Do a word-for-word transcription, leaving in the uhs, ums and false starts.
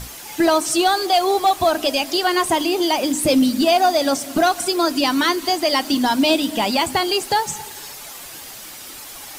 explosión de humo, porque de aquí van a salir la, el semillero de los próximos diamantes de Latinoamérica. ¿Ya están listos?